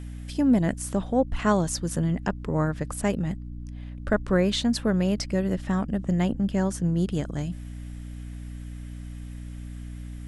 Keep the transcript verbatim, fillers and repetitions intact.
In a few minutes, the whole palace was in an uproar of excitement. Preparations were made to go to the Fountain of the Nightingales immediately.